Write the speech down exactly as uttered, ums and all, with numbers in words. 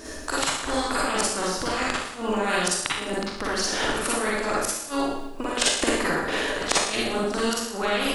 Gospel Christmas, black and white in person, before it got so much thicker. It would lose weight.